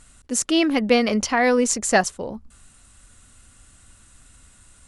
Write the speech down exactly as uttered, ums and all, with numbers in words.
The scheme had been entirely successful.